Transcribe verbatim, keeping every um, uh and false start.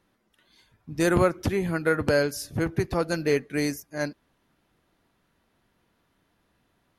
There were three hundred bells, fifty thousand date trees and